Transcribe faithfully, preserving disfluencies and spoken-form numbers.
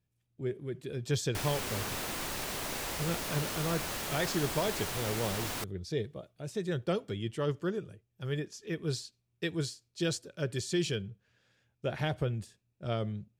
With, with, it just said heartbroken. And I, and, and I, I actually replied to him. I don't know why, he's never going to see it, but I said, you know, don't be. You drove brilliantly. I mean, it's it was it was just a decision that happened um,